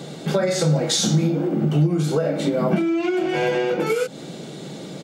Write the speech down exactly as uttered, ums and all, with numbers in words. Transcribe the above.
play some like sweet blues licks, you know.